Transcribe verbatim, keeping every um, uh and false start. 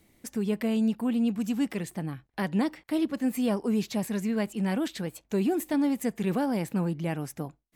якая ніколі не будзе выкарыстана. Аднак, калі патэнцыял увесь час развіваць і нарошчваць, то ён становіцца трывалай асновай для росту.